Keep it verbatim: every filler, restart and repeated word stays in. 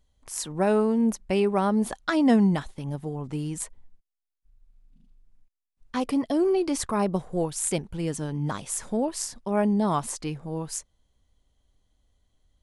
Roans, Bayrams, I know nothing of all these. I can only describe a horse simply as a nice horse or a nasty horse.